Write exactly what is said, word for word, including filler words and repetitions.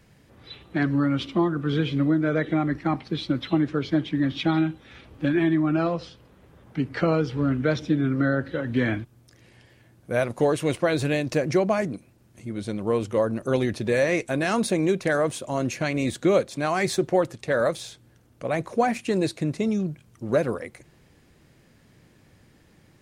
And we're in a stronger position to win that economic competition of the twenty-first century against China than anyone else because we're investing in America again. That, of course, was President Joe Biden. He was in the Rose Garden earlier today announcing new tariffs on Chinese goods. Now, I support the tariffs, but I question this continued rhetoric.